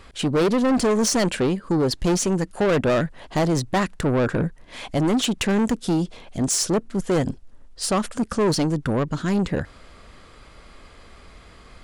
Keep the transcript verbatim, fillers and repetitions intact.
She waited until the sentry, who was pacing the corridor, had his back toward her, and then she turned the key and slipped within, softly closing the door behind her.